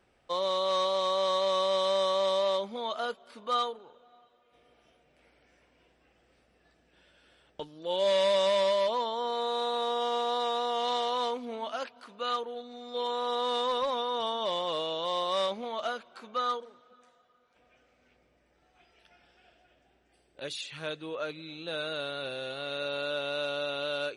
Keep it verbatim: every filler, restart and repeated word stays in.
الله أكبر الله أكبر الله أكبر أشهد أن لا